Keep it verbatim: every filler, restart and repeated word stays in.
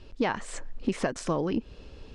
"Yes," he said slowly.